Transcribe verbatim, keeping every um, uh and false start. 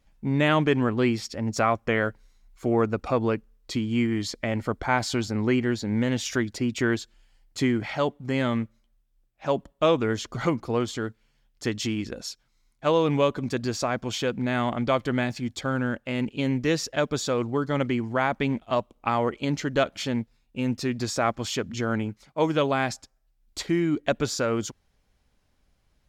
now been released, and it's out there for the public to use, and for pastors and leaders and ministry teachers to help them help others grow closer to Jesus. Hello and welcome to Discipleship Now. I'm Doctor Matthew Turner, and in this episode, we're going to be wrapping up our introduction into discipleship journey. Over the last two episodes,